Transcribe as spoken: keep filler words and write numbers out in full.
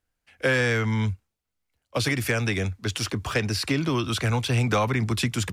Øhm, og så kan de fjerne det igen. Hvis du skal printe skilte ud, du skal have nogen til at hænge det op i din butik, du skal